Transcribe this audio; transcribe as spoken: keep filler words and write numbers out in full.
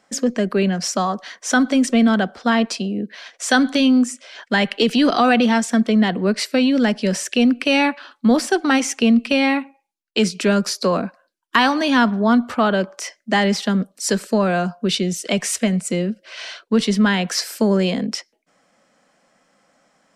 with a grain of salt. Some things may not apply to you. Some things, like if you already have something that works for you, like your skincare, most of my skincare is drugstore. I only have one product that is from Sephora, which is expensive, which is my exfoliant.